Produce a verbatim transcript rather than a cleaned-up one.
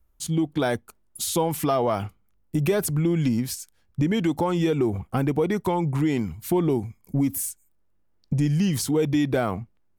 look like sunflower. E get blue leaves, the middle come yellow and the body come green follow with the leaves wey dey down.